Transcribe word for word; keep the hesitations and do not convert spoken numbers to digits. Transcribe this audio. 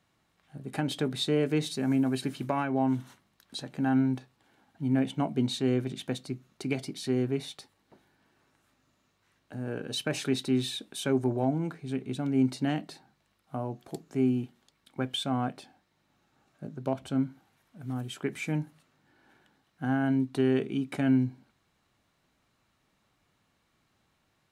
Uh, they can still be serviced. I mean, obviously if you buy one second hand and you know it's not been serviced, it's best to, to get it serviced. Uh, a specialist is Sova Wong, he's, he's on the internet. I'll put the website at the bottom of my description, and uh, he can